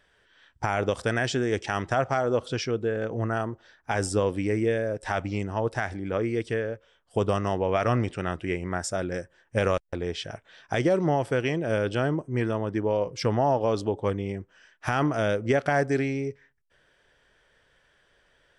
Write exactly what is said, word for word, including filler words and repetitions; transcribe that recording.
پرداخته نشده یا کمتر پرداخته شده، اونم از زاویه تبیین ها و تحلیل هاییه که خدا ناباوران میتونن توی این مسئله ارائه شر. اگر موافقین جای میردامادی با شما آغاز بکنیم، هم یه قدری